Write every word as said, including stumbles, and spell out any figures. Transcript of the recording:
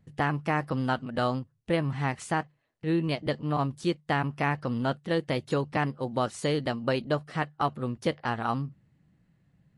តាមការកំណត់ម្ដងព្រះមហាក្សត្រឬអ្នកដឹកនាំជាតិតាមការកំណត់ត្រូវតែចូលកាន់ឧបោសថដើម្បីដុសខាត់អប់រំចិត្តអារម្មណ៍